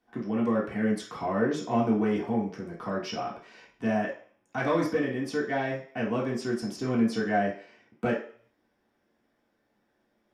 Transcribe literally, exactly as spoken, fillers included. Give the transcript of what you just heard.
one of our parents' cars on the way home from the card shop. That I've always been an insert guy. I love inserts. I'm still an insert guy. But